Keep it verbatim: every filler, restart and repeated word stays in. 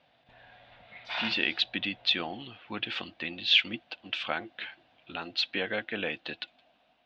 Diese Expedition wurde von Denis Schmitt und Frank Landsberger geleitet.